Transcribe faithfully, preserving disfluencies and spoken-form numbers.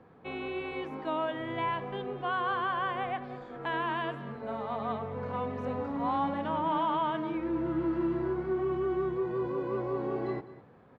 Go laughing by as love comes a calling on you.